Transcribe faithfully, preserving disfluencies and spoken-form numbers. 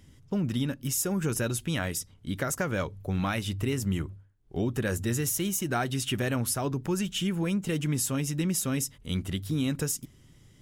Londrina e São José dos Pinhais, e Cascavel, com mais de três mil. Outras dezesseis cidades tiveram saldo positivo entre admissões e demissões, entre quinhentas